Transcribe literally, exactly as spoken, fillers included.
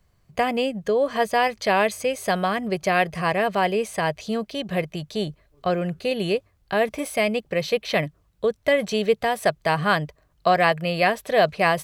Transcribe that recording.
ता ने दो हजार चार से समान विचारधारा वाले साथियों की भर्ती की और उनके लिए अर्धसैनिक प्रशिक्षण, उत्तरजीविता सप्ताहांत और आग्नेयास्त्र अभ्यास